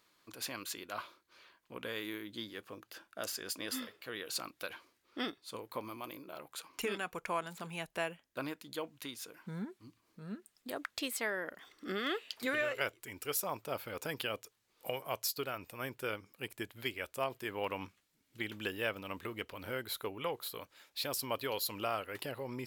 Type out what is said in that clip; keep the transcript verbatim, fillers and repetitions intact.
hemsida. Och det är ju j punkt se snedstreck careercenter. Mm. Så kommer man in där också. Till den här portalen som heter? Den heter Jobbteaser. Mm. Mm. Mm. Jobbteaser. Mm. Det är rätt intressant där, för jag tänker att, att studenterna inte riktigt vet alltid vad de vill bli även när de pluggar på en högskola också. Det känns som att jag som lärare kanske har